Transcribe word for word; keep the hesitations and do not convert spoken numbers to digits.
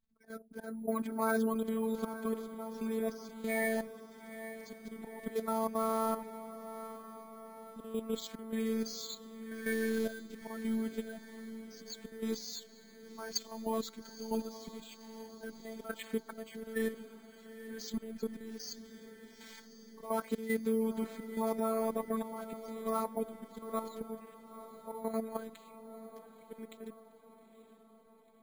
É bom demais quando eu uso todos os meus livros e é sempre bom na nos filmes de Hollywood, né? Esses filmes mais famosos que todo mundo assiste. É bem gratificante ver o crescimento deles. Igual aquele do, do filme lá da, da Bruna que tem lá a ponta do Besouro Azul. Oh, Mike. Aquele que ele